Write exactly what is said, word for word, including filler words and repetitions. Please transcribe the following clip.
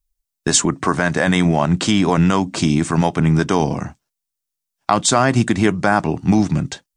This would prevent anyone, key or no key, from opening the door. Outside he could hear babble, movement.